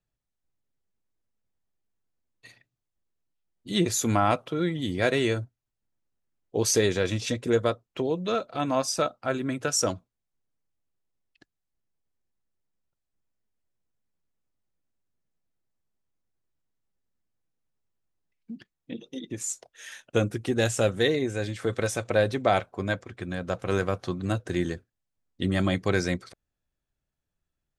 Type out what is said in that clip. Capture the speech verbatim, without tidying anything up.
Isso, mato e areia. Ou seja, a gente tinha que levar toda a nossa alimentação. Isso. Tanto que dessa vez a gente foi para essa praia de barco, né? Porque não ia dar para levar tudo na trilha. E minha mãe, por exemplo,